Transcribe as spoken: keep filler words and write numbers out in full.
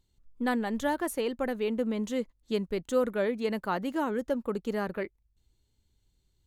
நான் நன்றாக செயல்பட வேண்டும் என்று என் பெற்றோர்கள் எனக்கு அதிக அழுத்தம் கொடுக்கிறார்கள்.